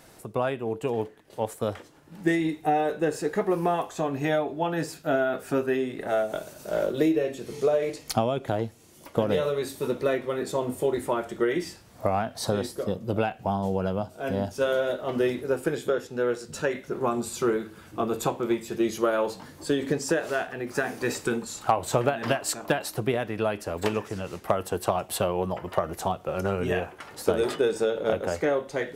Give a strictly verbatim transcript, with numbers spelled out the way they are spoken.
the blade or, or off the... The, uh, there's a couple of marks on here. One is uh, for the uh, uh, lead edge of the blade. Oh, okay. Got and it. The other is for the blade when it's on forty-five degrees. Right, so, so that's got, the, the black one or whatever. And yeah. uh, on the, the finished version there is a tape that runs through on the top of each of these rails, so you can set that an exact distance. Oh, so that, that's that that's to be added later. We're looking at the prototype, so or not the prototype, but an earlier yeah. stage. So there's a, a, okay. a scaled tape